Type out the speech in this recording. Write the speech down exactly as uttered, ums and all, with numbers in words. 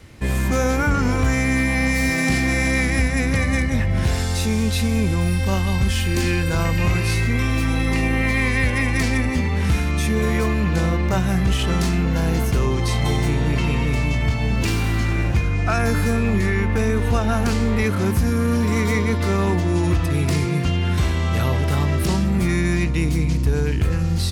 分离，紧紧拥抱是那么近，却用了半生来走近。爱恨与悲欢，离合自一个屋顶，要当风雨里的人心。